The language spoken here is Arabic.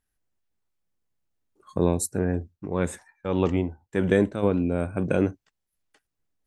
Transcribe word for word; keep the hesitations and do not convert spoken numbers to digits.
خلاص تمام موافق. يلا بينا، تبدأ انت ولا هبدأ انا؟